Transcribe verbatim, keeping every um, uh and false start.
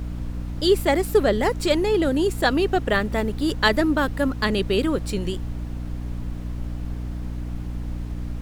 ఈ సరస్సు వల్ల చెన్నైలోని సమీప ప్రాంతానికి అదంబాక్కం అనే పేరు వచ్చింది.